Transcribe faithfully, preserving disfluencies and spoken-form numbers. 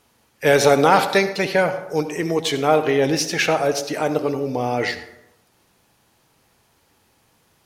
Er sei nachdenklicher und emotional realistischer als die anderen Hommagen.